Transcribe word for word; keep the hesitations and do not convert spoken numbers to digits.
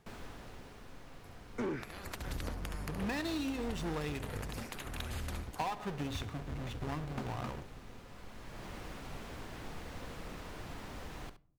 Many years later, our producer company was Blonde and Wild.